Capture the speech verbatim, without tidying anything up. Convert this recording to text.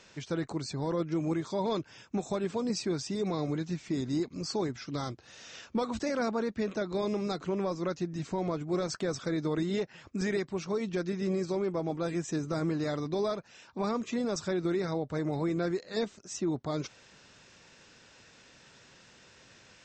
بیشتر کرسی ها را جمهوری خواهان مخالفان سیاسی مأموریت فعلی صاحب شدند. با گفته رهبر پنتاگون اکنون وزارت دفاع مجبور است که از خریداری زیرپوش‌های جدید نظامی به مبلغ سیزده میلیارد دلار و همچنین از خریداری هواپیماهای نو اف سی و پنج